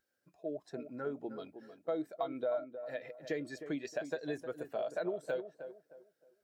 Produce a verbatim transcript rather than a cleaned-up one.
important nobleman, both under uh, James's predecessor, Elizabeth the First, and also